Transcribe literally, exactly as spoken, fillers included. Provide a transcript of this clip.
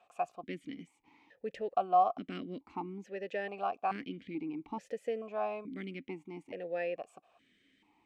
successful business. We talk a lot about what comes with a journey like that, including imposter syndrome, running a business in a way that's